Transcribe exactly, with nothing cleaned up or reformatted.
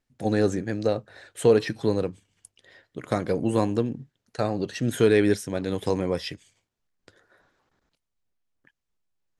Onu yazayım. Hem daha sonra için kullanırım. Dur kanka, uzandım. Tamamdır. Şimdi söyleyebilirsin. Ben de not almaya başlayayım.